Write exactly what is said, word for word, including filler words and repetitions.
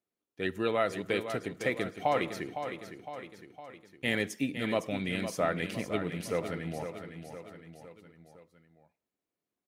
They've realized what they've taken, taken party to, and it's eating them up on the inside, and they can't live with themselves anymore.